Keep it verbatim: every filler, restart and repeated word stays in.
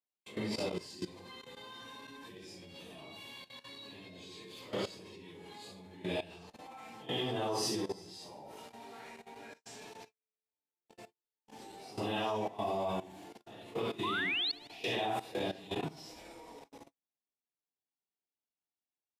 brings out his seal, facing down, and just express it to you. So I'm going to do that now. And now the seal is installed. So now um, I put the shaft back in.